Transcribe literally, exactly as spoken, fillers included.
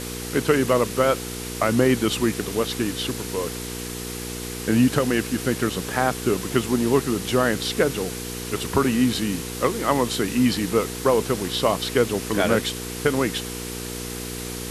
Let me tell you about a bet I made this week at the Westgate Superbook. And you tell me if you think there's a path to it, because when you look at the Giants' schedule, it's a pretty easy, I don't think I want to say easy, but relatively soft schedule for Got the it. next ten weeks.